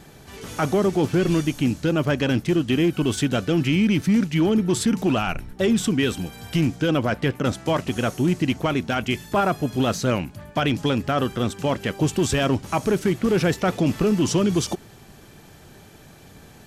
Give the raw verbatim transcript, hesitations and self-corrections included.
Agora o governo de Quintana vai garantir o direito do cidadão de ir e vir de ônibus circular. É isso mesmo. Quintana vai ter transporte gratuito e de qualidade para a população. Para implantar o transporte a custo zero, a prefeitura já está comprando os ônibus